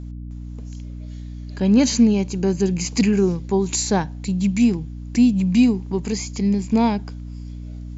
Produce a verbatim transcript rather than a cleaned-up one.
конечно я тебя зарегистрирую полчаса ты дебил ты дебил вопросительный знак